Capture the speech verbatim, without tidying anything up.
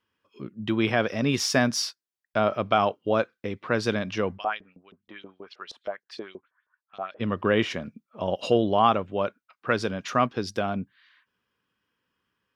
do we have any sense uh, about what a President Joe Biden would do with respect to uh, immigration? A whole lot of what President Trump has done